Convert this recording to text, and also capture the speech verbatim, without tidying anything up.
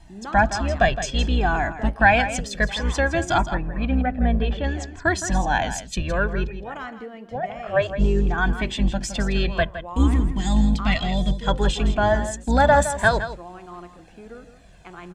It's brought to you by T B R, Book Riot subscription service offering reading recommendations personalized to your reading. What great new nonfiction books to read, but overwhelmed by all the publishing buzz? Let us help.